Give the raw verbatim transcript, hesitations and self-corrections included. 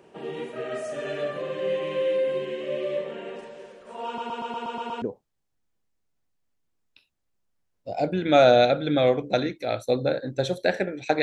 قبل ما قبل ما ارد عليك على السؤال ده، انت شفت اخر حاجه